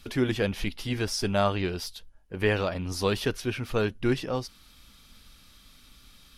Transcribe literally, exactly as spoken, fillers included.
natürlich ein fiktives Szenario ist, wäre ein solcher Zwischenfall durchaus